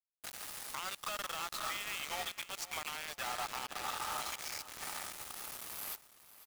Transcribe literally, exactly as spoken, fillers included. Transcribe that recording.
अंतरराष्ट्रीय योग दिवस मनाया जा रहा है।